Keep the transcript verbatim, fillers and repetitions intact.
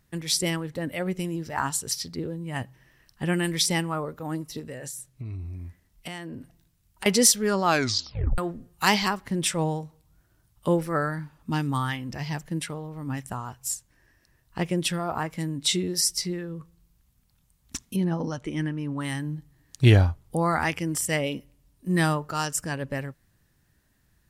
understand we've done everything you've asked us to do, and yet I don't understand why we're going through this. Mm-hmm. And I just realized, you know, I have control over my mind. I have control over my thoughts. I can try, I can choose to, you know, let the enemy win. Yeah. Or I can say, no, God's got a better.